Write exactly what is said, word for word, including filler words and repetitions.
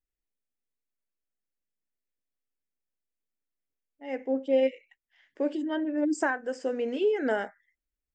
É, porque, porque no aniversário da sua menina.